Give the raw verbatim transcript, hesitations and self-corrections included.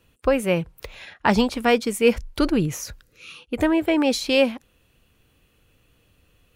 Pois é, a gente vai dizer tudo isso. E também vai mexer